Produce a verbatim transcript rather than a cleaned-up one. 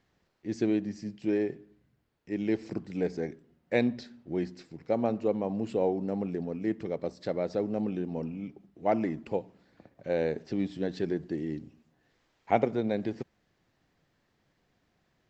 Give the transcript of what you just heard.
e sebedisitswe e le fruitless and wasteful. Ka mantswe a mang mmuso ha una molemo letho kapa setjhaba sa una molemo wa letho eh tshebedisong ya tjhelete eno. one hundred ninety-three